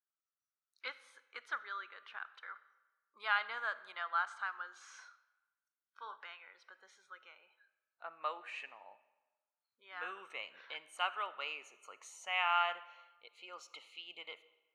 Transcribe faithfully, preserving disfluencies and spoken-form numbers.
It's it's a really good chapter. Yeah, I know that, you know, last time was full of bangers, but this is like a... emotional. Yeah. Moving. In several ways. It's like sad, it feels defeated, it